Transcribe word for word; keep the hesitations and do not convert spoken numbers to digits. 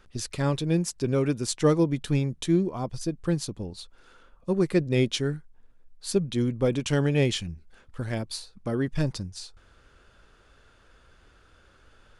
His countenance denoted the struggle between two opposite principles, a wicked nature, subdued by determination, perhaps by repentance.